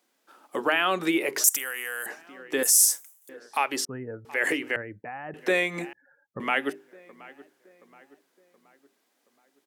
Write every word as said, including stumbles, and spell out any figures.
Around the exterior, this obviously a very, very bad thing for migratory